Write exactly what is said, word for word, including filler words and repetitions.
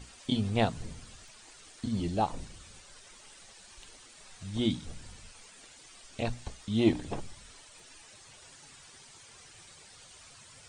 ingen, ila, J, ett hjul,